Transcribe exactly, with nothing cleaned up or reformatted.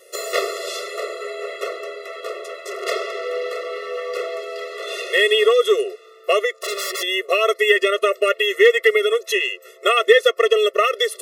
నేను ఈ రోజు పవిత్ర ఈ భారతీయ జనతా పార్టీ వేదిక మీద నుంచి నా దేశ ప్రజలను ప్రార్థిస్తూ